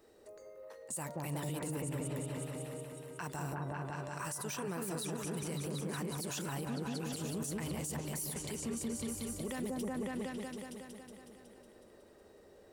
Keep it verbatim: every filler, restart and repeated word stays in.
sagt eine Redewendung. Aber, aber, aber, aber hast du schon mal versucht, mit der linken Hand zu schreiben und links ein S M S zu tippen? Oder mit...